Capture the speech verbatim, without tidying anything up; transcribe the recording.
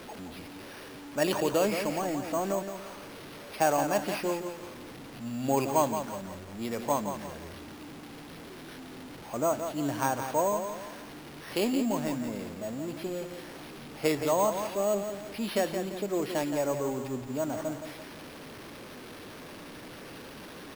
ولی خدای شما انسانو کرامتشو ملغا میکنه، زیرپا میذاره. حالا این حرفا خیلی مهمه، یعنی اینه که هزار سال پیش از اینی که روشنگرا به وجود بیان اصلا